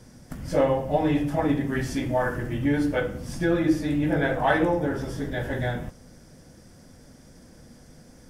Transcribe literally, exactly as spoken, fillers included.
So only twenty degrees C water could be used, but still you see even at idle there's a significant